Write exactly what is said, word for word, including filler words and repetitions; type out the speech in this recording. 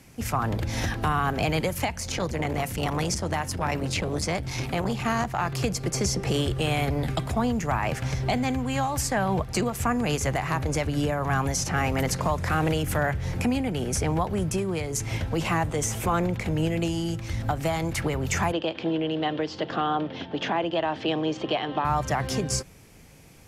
Fund, um, and it affects children and their families, so that's why we chose it. And we have our kids participate in a coin drive, and then we also do a fundraiser that happens every year around this time, and it's called Comedy for Communities. And what we do is we have this fun community event where we try to get community members to come, we try to get our families to get involved, our kids